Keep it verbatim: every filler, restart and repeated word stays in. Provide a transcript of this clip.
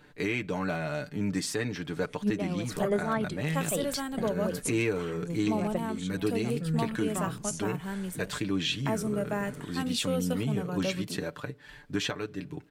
Et dans la, une des scènes, je devais apporter des livres à ma mère. Euh, et, euh, et il m'a donné quelques livres, dont la trilogie euh, aux éditions Minuit, Auschwitz et après, de Charlotte Delbo.